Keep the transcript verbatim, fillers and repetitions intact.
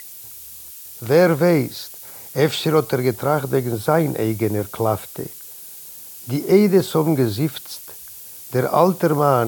Wer weiß, öfter hat er getracht wegen sein eigener Klafte. Die Eides haben gesifzt, der alte Mann